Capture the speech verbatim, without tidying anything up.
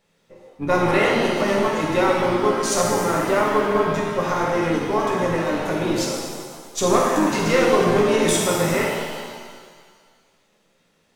ngam reende payama e jaangol ngol sabu ma jaangol ngol jippo haadere gooto ñande alkamisa so waktuuji jeegom woni e subaka hee